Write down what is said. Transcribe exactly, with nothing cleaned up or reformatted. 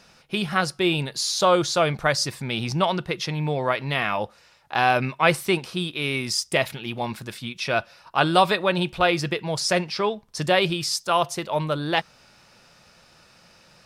He has been so, so impressive for me. He's not on the pitch anymore right now. Um, I think he is definitely one for the future. I love it when he plays a bit more central. Today he started on the left.